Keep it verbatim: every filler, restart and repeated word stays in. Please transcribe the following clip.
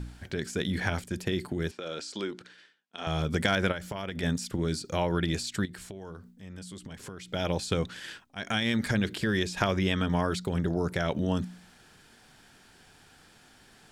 tactics that you have to take with uh, Sloop. Uh, the guy that I fought against was already a streak four, and this was my first battle. So I, I am kind of curious how the M M R is going to work out. One,